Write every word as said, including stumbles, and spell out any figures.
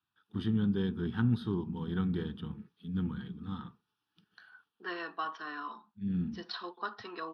구십 년대 그 향수 뭐 이런 게 좀 있는 모양이구나. 네, 맞아요. 음, 이제 저 같은